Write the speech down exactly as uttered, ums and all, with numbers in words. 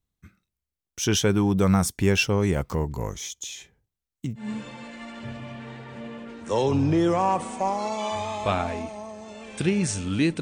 Przyszedł do nas pieszo jako gość. I... Pai, três letras